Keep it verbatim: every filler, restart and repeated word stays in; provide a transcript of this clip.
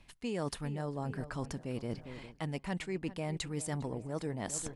Fields were no longer cultivated, and the country began to resemble a wilderness.